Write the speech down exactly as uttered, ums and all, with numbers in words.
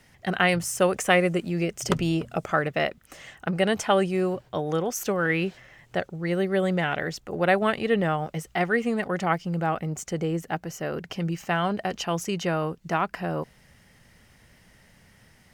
and I am so excited that you get to be a part of it. I'm going to tell you a little story that really, really matters. But what I want you to know is everything that we're talking about in today's episode can be found at chelsea joe dot co.